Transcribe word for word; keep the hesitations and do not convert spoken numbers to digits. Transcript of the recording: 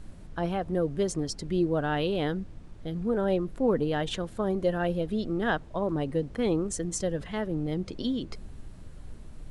I have no business to be what I am, and when I am forty I shall find that I have eaten up all my good things instead of having them to eat.